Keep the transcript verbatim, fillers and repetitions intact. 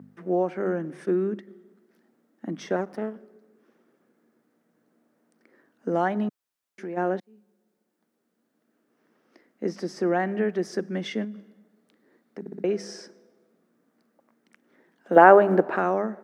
water and food and shelter, aligning with reality is the surrender, the submission, the grace, allowing the power